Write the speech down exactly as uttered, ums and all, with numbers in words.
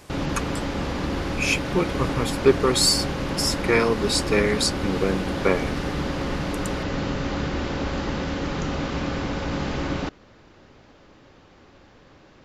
She put on her slippers, scaled the stairs, and went to bed.